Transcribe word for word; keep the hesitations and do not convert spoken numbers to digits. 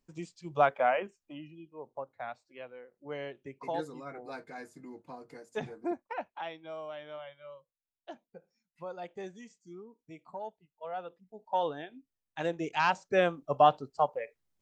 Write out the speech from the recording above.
these two black guys, they usually do a podcast together where they call. Hey, there's people... a lot of black guys who do a podcast together. I know, I know, I know. But like, there's these two. They call people, or rather, people call in, and then they ask them about the topic.